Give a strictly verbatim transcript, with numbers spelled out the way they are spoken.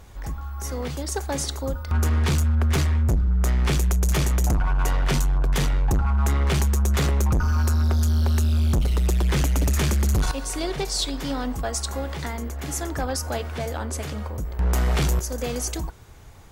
So here's the first coat. It's a little bit streaky on first coat and this one covers quite well on second coat. So there is two